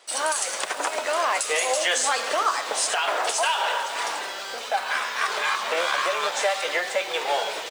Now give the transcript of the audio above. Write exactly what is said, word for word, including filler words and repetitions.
God. Oh my God. Okay, oh just my God. Stop it. Stop it. Okay, I'm getting the check and you're taking him home.